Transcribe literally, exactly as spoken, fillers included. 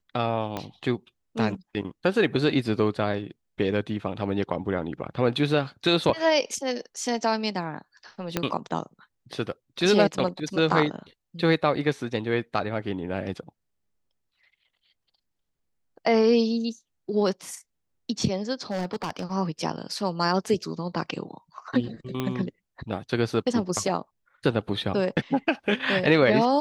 啊，就担嗯，心。但是你不是一直都在别的地方，他们也管不了你吧？他们就是就是说，现在现在现在在外面，当然他们就嗯，管不到了嘛，是的，就而是那种且这么这么就是会大了。就嗯，会到一个时间就会打电话给你那一种。诶，我以前是从来不打电话回家的，所以我妈要自己主动打给我，很可怜，很可嗯，怜，那这个是非不常不孝。真的不需要。对对，然 Anyways，